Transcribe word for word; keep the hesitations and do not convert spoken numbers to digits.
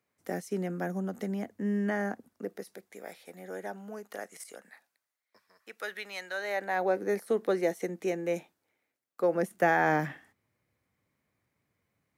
sin embargo, no tenía nada de perspectiva de género, era muy tradicional. Y pues viniendo de Anáhuac del Sur, pues ya se entiende cómo está